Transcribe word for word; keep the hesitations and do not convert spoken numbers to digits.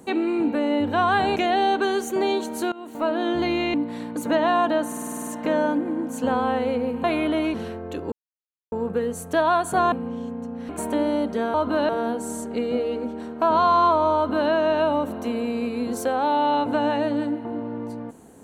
im Bereich gäbe es nicht zu verlieren, es wäre das ganz leilig. Du bist das Einzige, das ich habe auf dieser Welt.